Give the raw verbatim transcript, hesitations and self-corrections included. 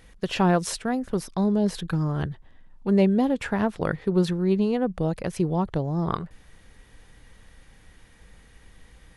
The child's strength was almost gone when they met a traveler who was reading in a book as he walked along.